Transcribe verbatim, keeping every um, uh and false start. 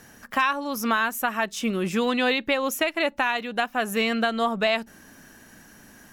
Carlos Massa Ratinho Júnior e pelo secretário da Fazenda, Norberto